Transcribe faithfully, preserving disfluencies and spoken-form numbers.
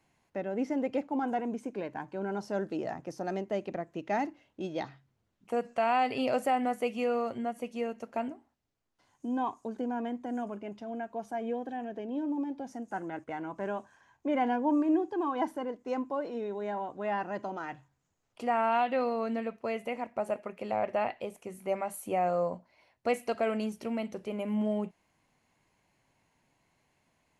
Pero dicen de que es como andar en bicicleta, que uno no se olvida, que solamente hay que practicar y ya. Total, y o sea, ¿no has seguido, no has seguido tocando? No, últimamente no, porque entre una cosa y otra no he tenido un momento de sentarme al piano, pero mira, en algún minuto me voy a hacer el tiempo y voy a, voy a retomar. Claro, no lo puedes dejar pasar porque la verdad es que es demasiado, pues tocar un instrumento tiene mucho